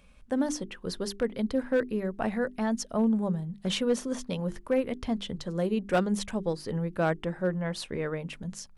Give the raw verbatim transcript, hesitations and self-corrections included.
The message was whispered into her ear by her aunt's own woman as she was listening with great attention to Lady Drummond's troubles in regard to her nursery arrangements.